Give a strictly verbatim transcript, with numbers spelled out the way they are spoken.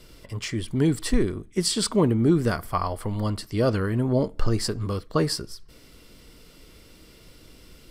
and choose Move To, it's just going to move that file from one to the other and it won't place it in both places.